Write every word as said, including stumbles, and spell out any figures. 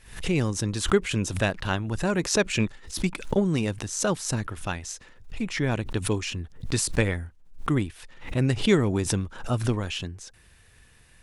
Tales and descriptions of that time, without exception, speak only of the self-sacrifice, patriotic devotion, despair, grief, and the heroism of the Russians.